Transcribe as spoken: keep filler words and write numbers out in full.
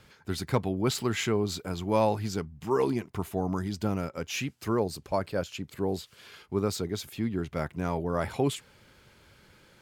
There's a couple Whistler shows as well. He's a brilliant performer. He's done a, a Cheap Thrills, a podcast Cheap Thrills with us, I guess a few years back now, where I host